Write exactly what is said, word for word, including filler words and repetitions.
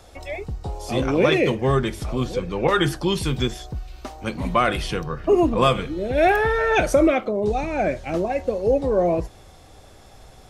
See, I like the word exclusive. The word exclusive just make my body shiver. I love it. Yes, I'm not gonna lie. I like the overalls.